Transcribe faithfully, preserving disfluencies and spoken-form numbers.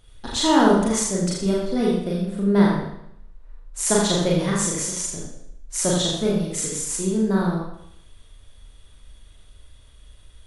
A child destined to be a plaything for men. Such a thing has existed. Such a thing exists even now.